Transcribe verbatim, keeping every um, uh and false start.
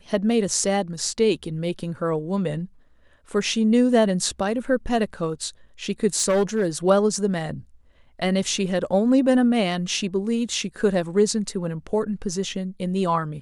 had made a sad mistake in making her a woman, for she knew that in spite of her petticoats she could soldier as well as the men, and if she had only been a man she believed she could have risen to an important position in the army.